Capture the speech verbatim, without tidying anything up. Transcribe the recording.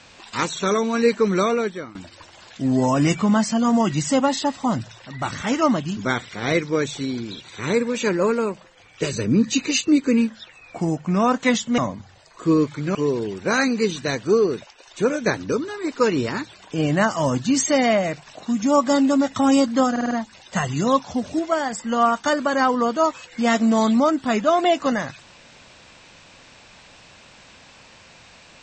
السلام علیکم لالا جان. و علیکم السلام آجی سیب اشرف خان. بخیر آمدی؟ بخیر باشی. خیر باشه لالا. در زمین چی کشت میکنی؟ کوکنار کشت میکنم. کوکنار رنگش دگور. چرا گندم نمیکاری ها؟ اینه آجی سیب کجا گندم قاید داره؟ تریاک خو خوب است، لااقل بر اولادا یک نانمان پیدا میکنه.